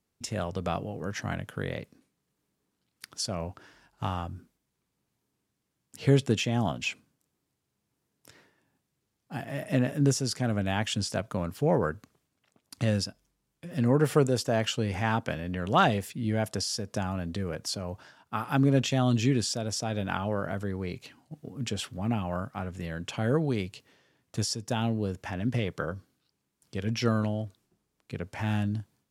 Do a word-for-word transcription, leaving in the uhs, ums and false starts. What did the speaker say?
detailed about what we're trying to create. So um, here's the challenge. I, and, and this is kind of an action step going forward, is in order for this to actually happen in your life, you have to sit down and do it. So uh, I'm going to challenge you to set aside an hour every week, just one hour out of the entire week, to sit down with pen and paper, get a journal, get a pen,